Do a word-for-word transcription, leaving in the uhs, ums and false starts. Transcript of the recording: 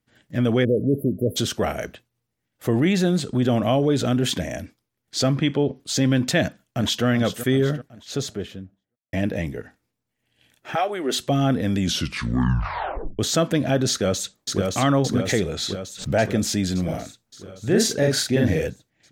in the way that Richard just described. For reasons we don't always understand, some people seem intent on stirring up fear, suspicion, and anger. How we respond in these situations was something I discussed with Arnold Michaelis back in season one. This ex-skinhead